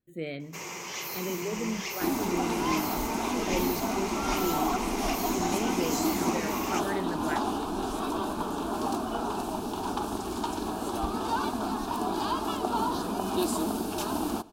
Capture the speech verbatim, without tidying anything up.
in, and they live in this black community, and this is amazing how they're covered in the black. Listen.